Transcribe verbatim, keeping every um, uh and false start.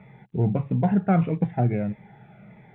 وبس البحر بتاعها مش ألطف حاجة يعني.